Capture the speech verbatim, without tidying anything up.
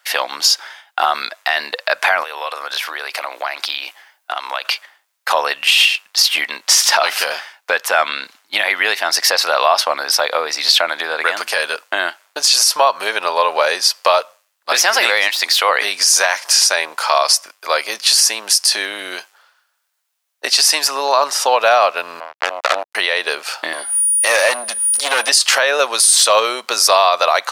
films, um, and apparently a lot of them are just really kind of wanky, um, like college student stuff. Okay. But um, you know, he really found success with that last one. It's like, oh, is he just trying to do that again? Replicate it. Yeah. It's just a smart move in a lot of ways, but, like, but it sounds like a very interesting story. The exact same cast, like it just seems too. It just seems a little unthought out and uncreative. Yeah. And, you know, this trailer was so bizarre that I